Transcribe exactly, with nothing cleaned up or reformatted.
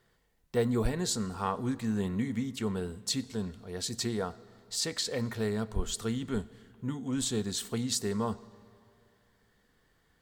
Dan Johannesen har udgivet en ny video med titlen, og jeg citerer, Seks anklager på stribe, nu udsættes frie stemmer.